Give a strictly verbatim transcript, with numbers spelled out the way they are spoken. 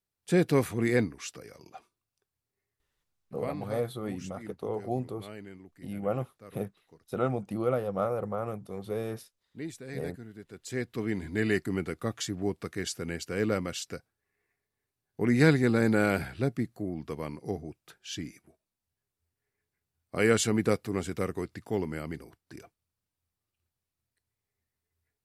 Chekhov oli ennustajalla. Vamos a eso y más que todo juntos. Y bueno, ese era el motivo de la llamada, hermano, entonces... Niistä ei eh... näkynyt, että Chetovin neljäkymmentäkaksi vuotta kestäneestä elämästä oli jäljellä enää läpikuultavan ohut siivu. Ajassa mitattuna se tarkoitti kolmea minuuttia.